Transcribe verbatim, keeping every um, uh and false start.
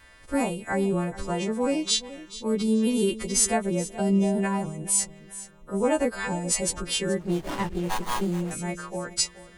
Pray, are you on a pleasure voyage, or do you mediate the discovery of unknown islands? Or what other cause has procured me the happiest of being at my court?